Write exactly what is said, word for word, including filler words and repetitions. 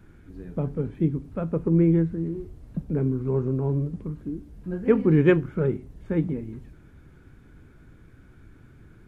Papa, fico, Papa Formigas e damos nós o nome, porque mas eu, por exemplo, sei, sei que é isso.